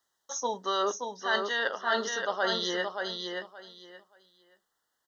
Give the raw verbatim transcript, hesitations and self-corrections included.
Nasıldı? Nasıldı? Sence hangisi daha iyi? Daha iyi?